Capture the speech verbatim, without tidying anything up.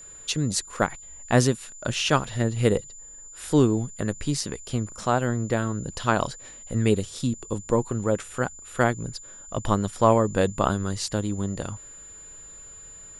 chimneys cracked, as if a shot had hit it, flew, and a piece of it came clattering down the tiles and made a heap of broken red fra- fragments upon the flower bed by my study window.